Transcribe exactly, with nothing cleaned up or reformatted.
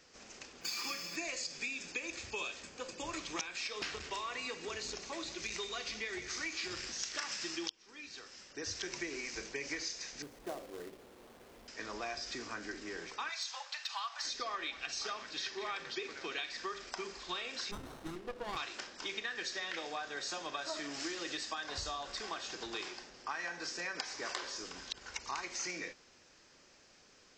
Could this be Bigfoot? The photograph shows the body of what is supposed to be the legendary creature stuffed into a freezer. This could be the biggest discovery in the last two hundred years. I spoke to Tom Biscardi, a self-described Bigfoot expert who claims he's seen the body. You can understand, though, why there are some of us who really just find this all too much to believe. I understand the skepticism. I've seen it.